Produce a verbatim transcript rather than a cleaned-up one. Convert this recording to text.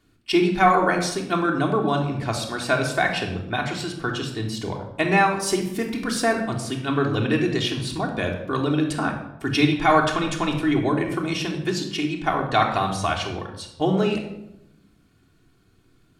J D Power ranks Sleep Number number one in customer satisfaction with mattresses purchased in-store. And now, save fifty percent on Sleep Number limited edition smart bed for a limited time. For J D Power twenty twenty-three award information, visit j d power dot com slash awards. Only